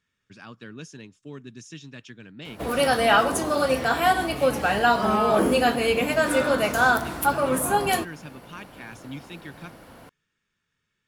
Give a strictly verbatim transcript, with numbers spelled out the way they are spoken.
out there listening for the decision that you're going to make. 우리가 내일 아구찜 먹으니까 하얀 옷 입고 오지 말라고 아. 언니가 그 얘기를 해가지고 내가 아 그럼 우리 수성이 have a podcast and you think you're